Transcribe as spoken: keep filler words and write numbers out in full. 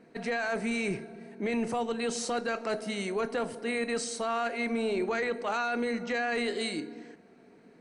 جاء فيه من فضل الصدقة وتفطير الصائم وإطعام الجائع